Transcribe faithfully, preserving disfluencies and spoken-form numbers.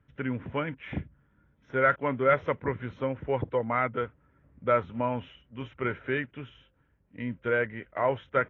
triunfante será quando essa profissão for tomada das mãos dos prefeitos e entregue aos taxistas.